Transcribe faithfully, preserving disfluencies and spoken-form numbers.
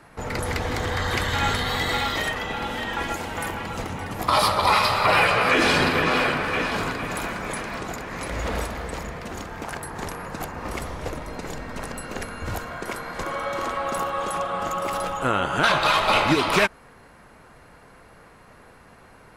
Uh-huh. You can